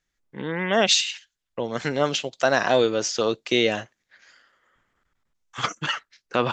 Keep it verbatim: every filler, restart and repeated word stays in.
ماشي، رغم ان انا مش مقتنع قوي، بس اوكي يعني. طب